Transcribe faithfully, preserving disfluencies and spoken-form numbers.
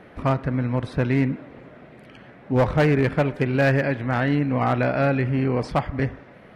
خاتم المرسلين وخير خلق الله أجمعين وعلى آله وصحبه